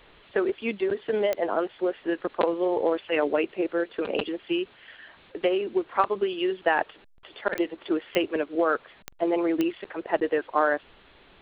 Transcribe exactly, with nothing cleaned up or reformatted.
So if you do submit an unsolicited proposal or, say, a white paper to an agency, they would probably use that to turn it into a statement of work and then release a competitive R F